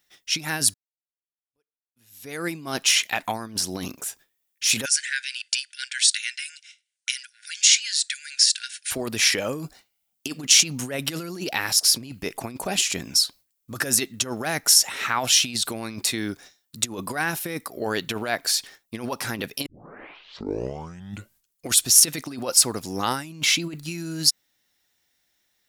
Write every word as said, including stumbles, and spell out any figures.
She has very much at arm's length. She doesn't have any deep understanding, and when she is doing stuff for the show, it would she regularly asks me Bitcoin questions because it directs how she's going to do a graphic, or it directs, you know, what kind of in- or specifically what sort of line she would use.